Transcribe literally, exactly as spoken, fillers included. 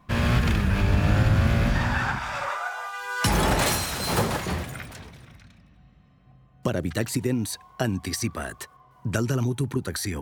Per evitar accidents, anticipa't. Dalt de la moto, protecció.